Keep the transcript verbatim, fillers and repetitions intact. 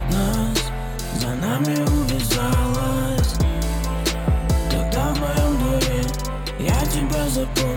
Нас за нами увязалась тогда в моем дворе. Я тебя запомнил.